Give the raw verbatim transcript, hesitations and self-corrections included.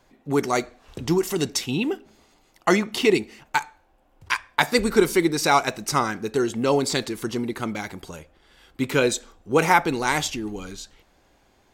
would, like, do it for the team? Are you kidding? I, I, I think we could have figured this out at the time, that there is no incentive for Jimmy to come back and play. Because what happened last year was